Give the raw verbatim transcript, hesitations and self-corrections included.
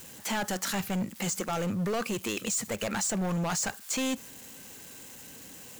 Theatertreffen-festivaalin blogitiimissä tekemässä muun muassa